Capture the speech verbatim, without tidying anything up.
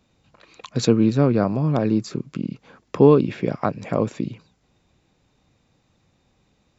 As A result you are more likely to be poor if you are unhealthy